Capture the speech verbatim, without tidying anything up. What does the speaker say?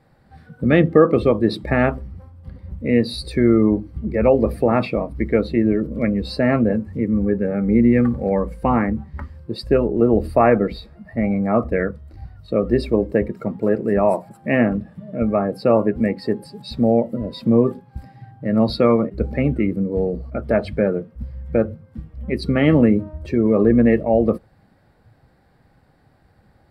The main purpose of this path is to get all the flash off, because either when you sand it, even with a medium or fine, there's still little fibers hanging out there. So this will take it completely off, and uh, by itself it makes it small, uh, smooth, and also the paint even will attach better. But it's mainly to eliminate all the